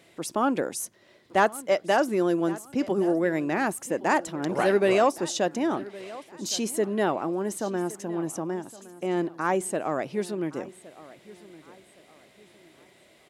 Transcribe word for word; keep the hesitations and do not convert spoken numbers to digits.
responders. That's it, that was the only ones people who were wearing masks at that time because right, everybody right. else was shut down. And she said, no, I want to sell masks. I want to sell masks. And I said, all right, here's what I'm going to do.